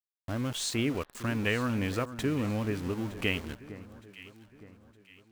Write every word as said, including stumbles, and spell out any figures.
I must see what friend Aaron is up to and what his little game is.